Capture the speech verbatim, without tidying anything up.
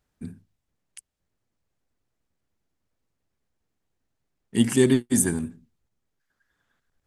İlkleri izledim.